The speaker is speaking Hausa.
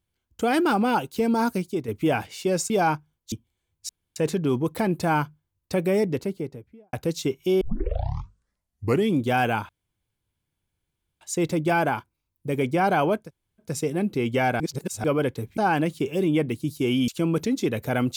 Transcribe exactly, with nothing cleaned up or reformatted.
To ai mama ke ma haka kike tafiya, shi yasa sai ta dubi kanta ta ga yadda take tafiya ta ce eh bari in gyara. Sai ta gyara, daga gyarawarta sai ɗanta ya gyara. Gaba da tafiya nake irin yadda kike yi cikin mutunci da karamci.